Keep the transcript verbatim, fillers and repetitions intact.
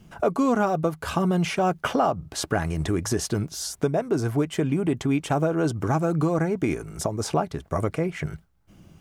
a Ghurab of Karman Shah Club sprang into existence, the members of which alluded to each other as brother Ghurabians on the slightest provocation.